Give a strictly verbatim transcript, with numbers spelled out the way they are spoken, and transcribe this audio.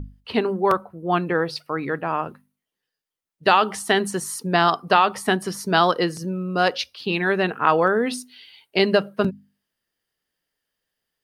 can work wonders for your dog. Dog sense of smell, dog sense of smell is much keener than ours. And the